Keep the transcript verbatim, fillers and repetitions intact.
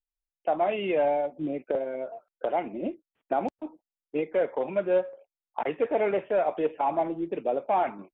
තමයි මේක කරන්නේ. නමුත් ඒක කොහොමද අහිතකර ලෙස අපේ සාමාන්‍ය ජීවිතේට බලපාන්නේ